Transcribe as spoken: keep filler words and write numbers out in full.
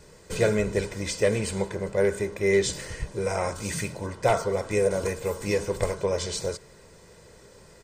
Especialmente el cristianismo, que me parece que es la dificultad o la piedra de tropiezo para todas estas